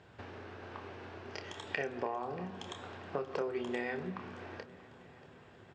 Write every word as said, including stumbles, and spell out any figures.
Em bón auto rename